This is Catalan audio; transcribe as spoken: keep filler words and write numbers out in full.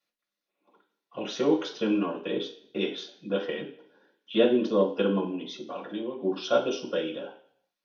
El seu extrem nord-est és, de fet, ja dins del terme municipal Ribagorçà de Sopeira.